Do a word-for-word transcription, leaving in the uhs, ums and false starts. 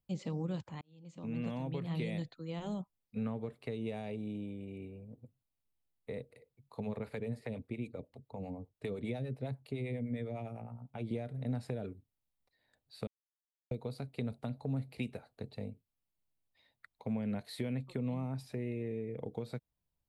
¿Inseguro está ahí en ese momento No también habiendo porque, estudiado? no porque ahí hay eh, como referencia empírica, po- como teoría detrás que me va a guiar en hacer algo. Son cosas que no están como escritas, ¿cachai? Como en acciones que Ok. uno hace o cosas